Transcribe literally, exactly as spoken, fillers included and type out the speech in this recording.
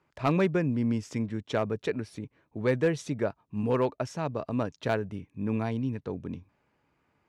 ꯊꯥꯡꯃꯩꯕꯟ ꯃꯤꯃꯤ ꯁꯤꯡꯖꯨ ꯆꯥꯕ ꯆꯠꯂꯨꯁꯤ ꯋꯦꯗꯔꯁꯤꯒ ꯃꯣꯔꯣꯛ ꯑꯁꯥꯕ ꯑꯃ ꯆꯥꯔꯗꯤ ꯅꯨꯡꯉꯥꯏꯅꯤꯅ ꯇꯧꯕꯅꯤ꯫